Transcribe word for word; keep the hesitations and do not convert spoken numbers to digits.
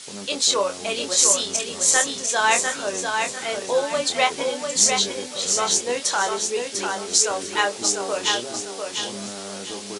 In short, Ellie was seized with sudden desire for home, and always rapid in decision, she lost no time in wriggling herself out of the bush.